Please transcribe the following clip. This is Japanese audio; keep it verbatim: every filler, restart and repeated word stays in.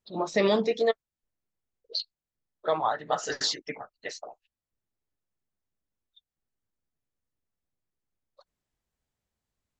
まあ、専門的なところもありますしって感じですか？